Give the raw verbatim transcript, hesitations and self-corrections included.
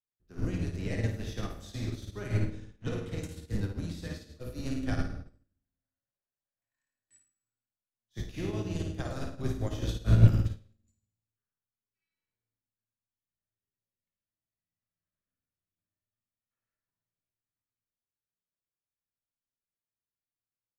The ring at the end of the shaft seal spring locates in the recess of the impeller. Secure the impeller with washers and nut.